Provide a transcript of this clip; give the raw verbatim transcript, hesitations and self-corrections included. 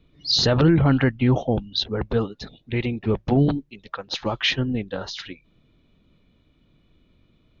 Several hundred new homes were built, leading to a boom in the construction industry.